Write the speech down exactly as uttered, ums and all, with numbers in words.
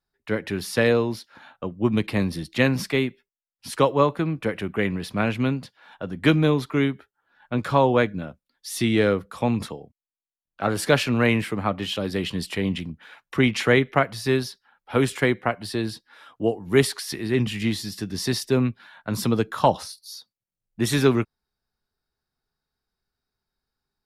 Director of Sales at Wood Mackenzie's Genscape, Scott Welcome, Director of Grain Risk Management at the Good Mills Group, and Carl Wegner, C E O of Contour. Our discussion ranged from how digitalization is changing pre-trade practices, post-trade practices, what risks it introduces to the system, and some of the costs. This is a